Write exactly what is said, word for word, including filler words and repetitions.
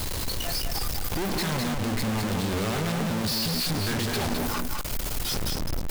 Aucun document médiéval ne cite les habitants.